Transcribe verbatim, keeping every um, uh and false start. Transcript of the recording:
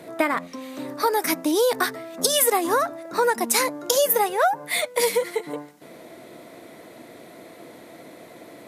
たら、ほのかっていい、あ、いいずらよ。ほのかちゃん、いいずらよ。